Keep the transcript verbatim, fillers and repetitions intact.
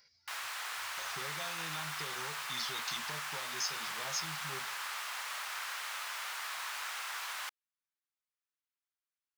Juega de delantero y su equipo actual es el Racing Club.